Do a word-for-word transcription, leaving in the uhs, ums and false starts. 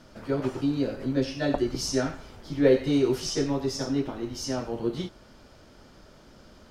Le prix Imaginal des lycéens qui lui a été officiellement décerné par les lycéens vendredi.